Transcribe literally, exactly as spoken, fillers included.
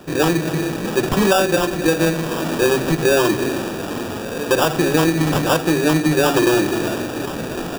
the two lie down together, then they sit down. But after them, after them, they down the line.